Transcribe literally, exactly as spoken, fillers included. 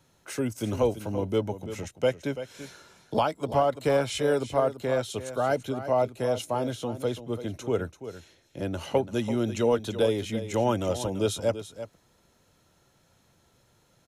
truth and hope from a biblical perspective. Like the podcast, share the podcast, subscribe to the podcast, find us on Facebook and Twitter, and hope that you enjoy today as you join us on this episode.